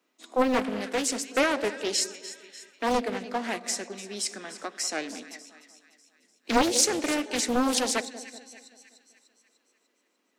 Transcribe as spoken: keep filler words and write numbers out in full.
kolmekümne teisest peatükist nelikümmend kaheksa kuni viiskümmend kaks salmid. Ja issand rääkis Moosese